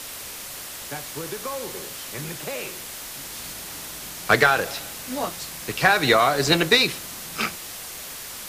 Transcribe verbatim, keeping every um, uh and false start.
That's where the gold is, in the cave. I got it. What? The caviar is in the beef.